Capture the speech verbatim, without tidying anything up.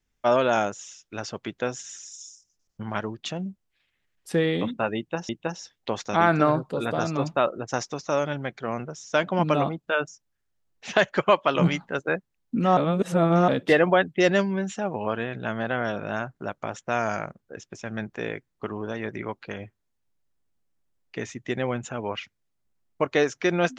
probado las, las sopitas Maruchan, Sí. tostaditas, Ah, tostaditas, no, las tostada has no. tostado, las has tostado en el microondas, saben como a No, palomitas, saben como a no, palomitas, ¿eh? no, ¿dónde se me ha hecho? Tienen buen, tienen buen sabor, eh, la mera verdad. La pasta, especialmente cruda, yo digo que, que sí tiene buen sabor. Porque es que no es